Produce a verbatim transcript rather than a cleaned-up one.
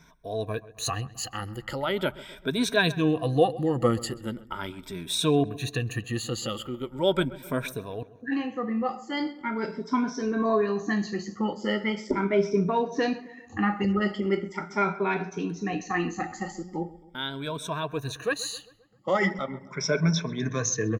all about science and the Collider. But these guys know a lot more about it than I do. So we'll just introduce ourselves. We've got Robin, first of all. My name's Robin Watson. I work for Thomason Memorial Sensory Support Service. I'm based in Bolton, and I've been working with the Tactile Collider team to make science accessible. And we also have with us Chris. Hi, I'm Chris Edmonds from University of